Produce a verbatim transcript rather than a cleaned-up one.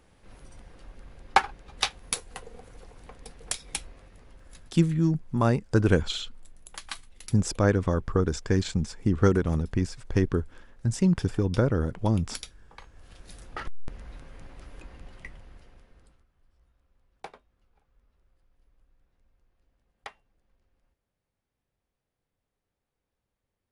Give you my address. In spite of our protestations, he wrote it on a piece of paper and seemed to feel better at once.